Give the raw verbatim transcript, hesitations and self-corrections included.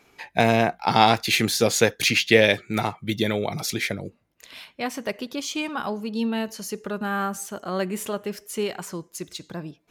a těším se zase příště na viděnou a naslyšenou. Já se taky těším a uvidíme, co si pro nás legislativci a soudci připraví.